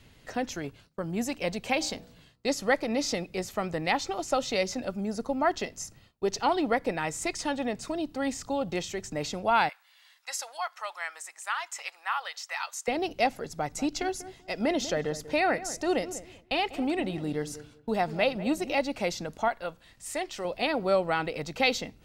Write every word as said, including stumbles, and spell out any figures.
country for music education. This recognition is from the National Association of Musical Merchants, which only recognized six hundred twenty-three school districts nationwide. This award program is designed to acknowledge the outstanding efforts by teachers, administrators, parents, students, and community leaders who have made music education a part of central and well-rounded education.